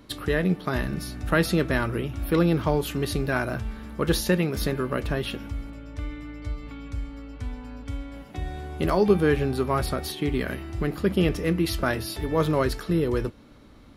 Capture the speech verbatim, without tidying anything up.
creating plans, tracing a boundary, filling in holes from missing data, or just setting the centre of rotation. In older versions of iSight Studio, when clicking into empty space, it wasn't always clear where the